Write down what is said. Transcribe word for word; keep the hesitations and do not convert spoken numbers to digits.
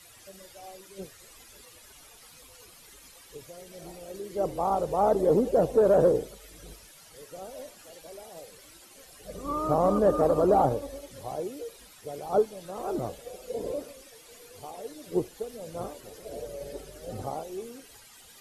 का बार बार यही कहते रहे, करबला है, सामने करबला है, भाई जलाल में ना आना, भाई गुस्से में ना, भाई